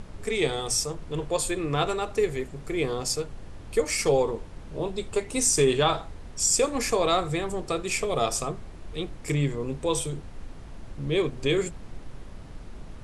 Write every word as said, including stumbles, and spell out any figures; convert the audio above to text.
criança, eu não posso ver nada na T V com criança que eu choro, onde quer que seja. Se eu não chorar, vem a vontade de chorar, sabe? É incrível, eu não posso. Meu Deus.